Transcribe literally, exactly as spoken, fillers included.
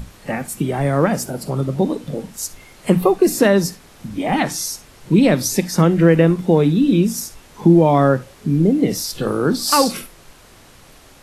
That's the I R S. That's one of the bullet points. And Focus says, yes, we have six hundred employees who are ministers. Oh.